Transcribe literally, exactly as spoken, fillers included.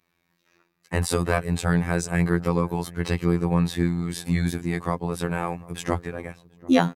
And so that in turn has angered the locals, particularly the ones whose views of the Acropolis are now obstructed, I guess. Yeah,